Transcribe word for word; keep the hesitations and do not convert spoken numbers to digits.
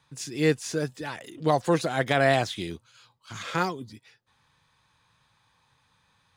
It's it's uh, well. First, I got to ask you, how